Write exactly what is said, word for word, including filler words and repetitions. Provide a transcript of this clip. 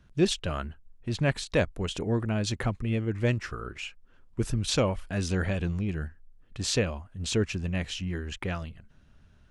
This done, his next step was to organize a company of adventurers, with himself as their head and leader, to sail in search of the next year's galleon.